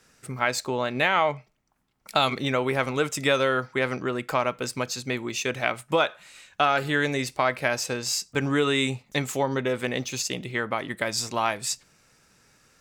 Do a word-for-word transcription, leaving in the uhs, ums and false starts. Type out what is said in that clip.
from high school. And now, um, you know, we haven't lived together. We haven't really caught up as much as maybe we should have. But uh, hearing these podcasts has been really informative and interesting to hear about your guys' lives.